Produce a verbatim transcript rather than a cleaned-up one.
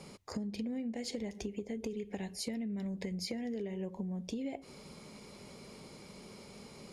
Continuò invece le attività di riparazione e manutenzione delle locomotive